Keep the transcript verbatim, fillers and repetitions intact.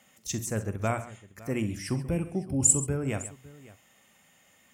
třicet dva, který v Šumperku působil jako